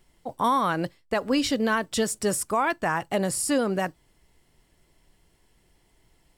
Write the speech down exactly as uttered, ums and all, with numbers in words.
on that we should not just discard that and assume that